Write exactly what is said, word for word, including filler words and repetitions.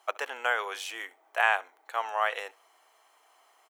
I didn't know it was you. Damn, come right in.